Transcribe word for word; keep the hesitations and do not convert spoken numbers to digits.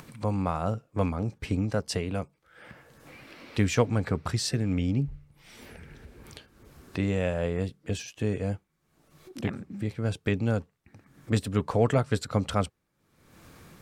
hvor meget, hvor mange penge, der taler om. Det er jo sjovt, man kan jo prissætte en mening. Det er, jeg, jeg synes, det er, det virkelig være spændende. Hvis det blev kortlagt, hvis der kom trans-